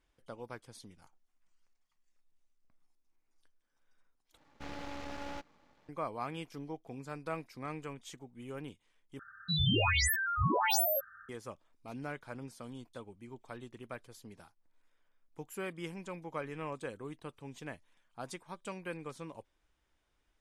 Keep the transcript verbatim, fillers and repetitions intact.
했다고 밝혔습니다. 왕이 중국 공산당 중앙정치국 위원이 에서 만날 가능성이 있다고 미국 관리들이 밝혔습니다. 복수의 미 행정부 관리는 어제 로이터 통신에 아직 확정된 것은 없